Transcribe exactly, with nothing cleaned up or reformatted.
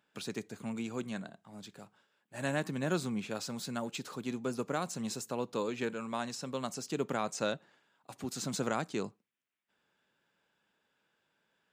prostě těch technologií hodně ne. A on říká, ne, ne, ne, ty mi nerozumíš, já se musím naučit chodit vůbec do práce. Mně se stalo to, že normálně jsem byl na cestě do práce a v půlce jsem se vrátil.